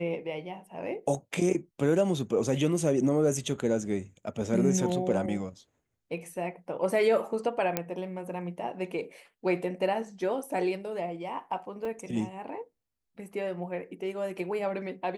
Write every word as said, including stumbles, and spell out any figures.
de, de allá, ¿sabes? Ok, pero éramos súper, o sea, yo no sabía, no me habías dicho que eras gay, a pesar de ser súper No, amigos. exacto. O sea, yo justo para meterle más dramita de que, güey, te enteras yo saliendo de allá a punto de que me Sí. agarren vestido de mujer y te digo de que, güey, ábreme,